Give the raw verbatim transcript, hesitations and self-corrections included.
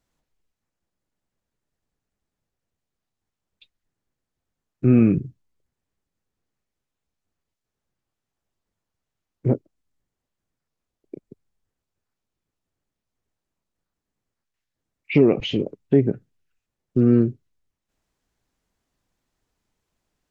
嗯，那是的，是的，这个，嗯